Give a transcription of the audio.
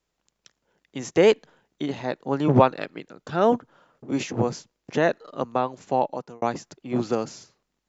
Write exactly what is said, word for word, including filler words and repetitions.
Instead, it had only one admin account, which was shared among four authorised users.